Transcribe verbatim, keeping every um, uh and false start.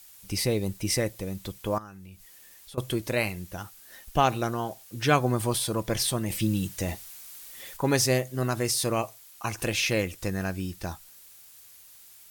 ventisei, ventisette, ventotto anni, sotto i trenta, parlano già come fossero persone finite, come se non avessero altre scelte nella vita.